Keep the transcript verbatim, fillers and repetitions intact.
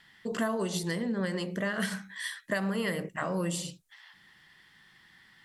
para hoje, né? Não é nem para para amanhã, é para hoje.